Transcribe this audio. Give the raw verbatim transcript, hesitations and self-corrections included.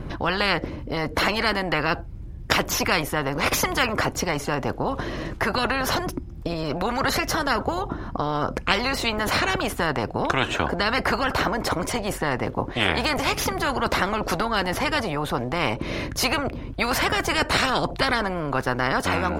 원래 당이라는 데가 가치가 있어야 되고 핵심적인 가치가 있어야 되고 그거를 선, 이 몸으로 실천하고 어, 알릴 수 있는 사람이 있어야 되고 그렇죠. 그다음에 그걸 담은 정책이 있어야 되고 예. 이게 이제 핵심적으로 당을 구동하는 세 가지 요소인데 지금 요 세 가지가 다 없다라는 거잖아요. 자유한국당